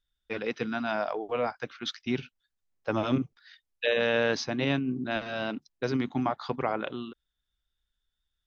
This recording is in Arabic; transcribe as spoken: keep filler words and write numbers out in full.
لقيت ان انا اولا هحتاج فلوس كتير. تمام. آه ثانيا، آه لازم يكون معاك خبره على الاقل